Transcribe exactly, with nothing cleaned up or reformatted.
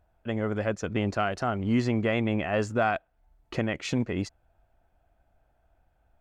over the headset the entire time, using gaming as that connection piece.